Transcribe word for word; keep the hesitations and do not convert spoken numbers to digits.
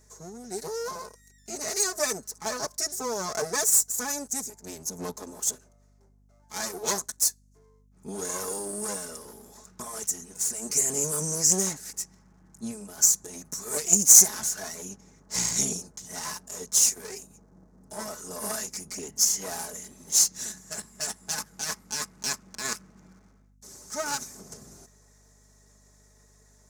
In any event, I opted for a less scientific means of locomotion. I walked. Well, well, I didn't think anyone was left. You must be pretty tough, eh? Ain't that a treat? I like a good challenge. Crap!